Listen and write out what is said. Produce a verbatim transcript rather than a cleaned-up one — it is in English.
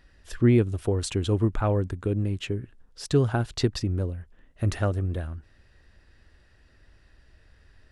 Three of the Forresters overpowered the good-natured, still half-tipsy Miller and held him down.